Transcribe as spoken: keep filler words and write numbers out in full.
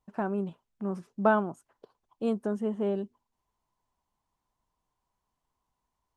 camine, nos vamos. Y entonces él